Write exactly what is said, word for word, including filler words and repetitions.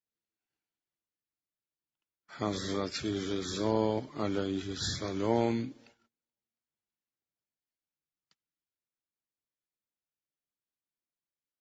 حضرت رضا علیه السلام